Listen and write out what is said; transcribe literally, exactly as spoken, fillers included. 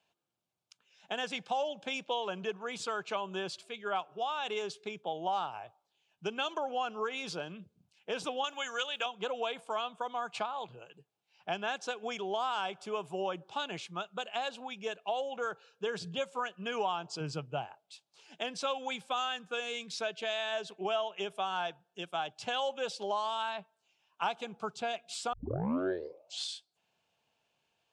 And as he polled people and did research on this to figure out why it is people lie, the number one reason is the one we really don't get away from from our childhood. And that's that we lie to avoid punishment. But as we get older, there's different nuances of that. And so we find things such as, well, if I, if I tell this lie, I can protect some.